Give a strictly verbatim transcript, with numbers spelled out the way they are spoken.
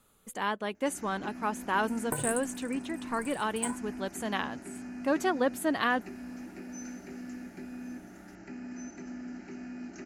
ad like this one across thousands of shows to reach your target audience with Libsyn Ads. Go to Libsyn Ads.